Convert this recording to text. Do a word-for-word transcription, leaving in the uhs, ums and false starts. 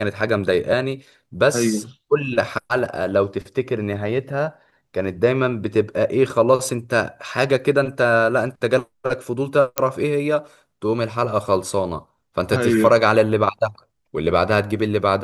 كانت حاجة مضايقاني. بس ايوه. كل حلقة لو تفتكر نهايتها كانت دايما بتبقى ايه، خلاص انت حاجة كده، انت لا انت جالك فضول تعرف ايه هي، تقوم الحلقة خلصانة، فانت ايوه. تتفرج على اللي بعدها واللي بعدها تجيب اللي بعدها.